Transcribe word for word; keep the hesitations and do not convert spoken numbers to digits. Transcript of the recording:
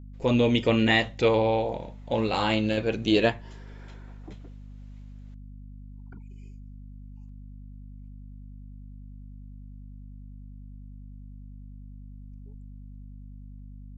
quando mi connetto online, per dire.